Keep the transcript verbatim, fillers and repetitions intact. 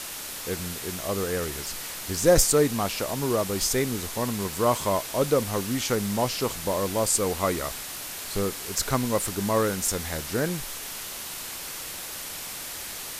in, in other areas. Adam So it's coming off a Gemara in Sanhedrin.